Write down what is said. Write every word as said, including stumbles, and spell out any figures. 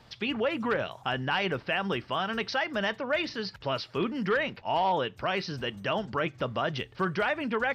Speedway Grill, a night of family fun and excitement at the races, plus food and drink, all at prices that don't break the budget. For driving direct